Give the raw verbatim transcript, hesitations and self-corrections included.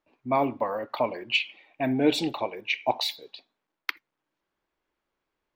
Marlborough College and Merton College, Oxford.